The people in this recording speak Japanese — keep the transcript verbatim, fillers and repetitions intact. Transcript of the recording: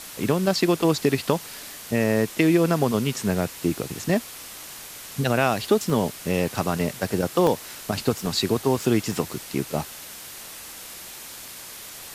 いろんな仕事をしている人、えー、っていうようなものにつながっていくわけですね。だから一つの、えー、カバネだけだと、まあ、一つの仕事をする一族っていうか、